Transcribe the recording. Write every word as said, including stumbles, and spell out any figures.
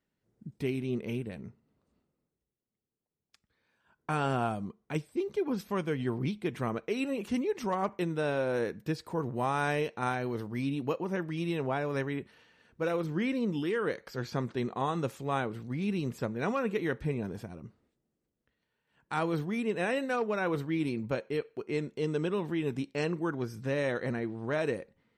dating Aiden. Um, I think it was for the Eureka drama. Aiden, can you drop in the Discord why I was reading, what was I reading and why was I reading? But I was reading lyrics or something on the fly. I was reading something. I want to get your opinion on this, Adam. I was reading, and I didn't know what I was reading, but it in, in the middle of reading it, the N-word was there, and I read it.